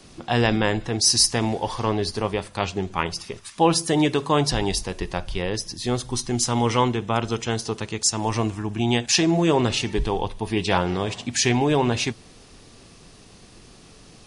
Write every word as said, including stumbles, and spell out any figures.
elementem systemu ochrony zdrowia w każdym państwie. W Polsce nie do końca niestety tak jest. W związku z tym samorządy bardzo często, tak jak samorząd w Lublinie, przejmują na siebie tą odpowiedzialność i przejmują na siebie